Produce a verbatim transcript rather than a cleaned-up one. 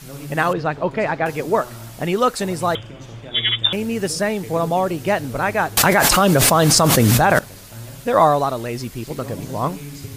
And now he's like, okay, I got to get work. And he looks and he's like, pay me the same for what I'm already getting, but I got, I got time to find something better. There are a lot of lazy people, don't get me wrong.